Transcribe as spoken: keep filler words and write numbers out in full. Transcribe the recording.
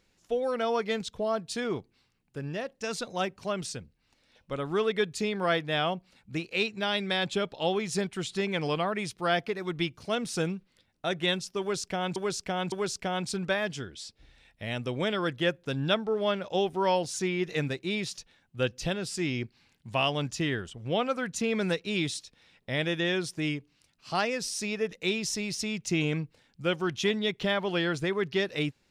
four and oh against Quad two. The net doesn't like Clemson, but a really good team right now. The eight nine matchup, always interesting. In Lenardi's bracket, it would be Clemson against the Wisconsin, Wisconsin, Wisconsin Badgers. And the winner would get the number one overall seed in the East, the Tennessee Volunteers. One other team in the East, and it is the highest seeded A C C team, the Virginia Cavaliers. They would get a